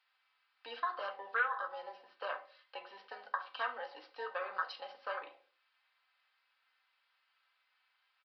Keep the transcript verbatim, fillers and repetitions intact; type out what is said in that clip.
Before that, overall awareness is there. The existence of cameras is still very much necessary.